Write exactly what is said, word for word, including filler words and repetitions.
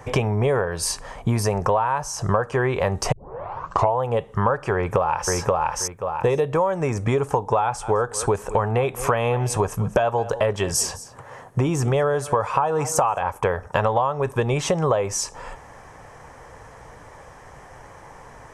making mirrors using glass, mercury, and tin, calling it mercury glass. glass. They'd adorn these beautiful glass works with ornate frames with beveled edges. These mirrors were highly sought after, and along with Venetian lace,